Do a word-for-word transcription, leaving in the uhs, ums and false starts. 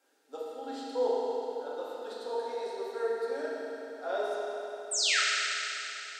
The foolish talk, and the foolish talk he is referring to as